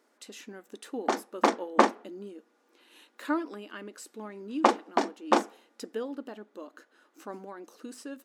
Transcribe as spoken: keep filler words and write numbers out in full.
practitioner of the tools, both old and new. Currently, I'm exploring new technologies to build a better book for a more inclusive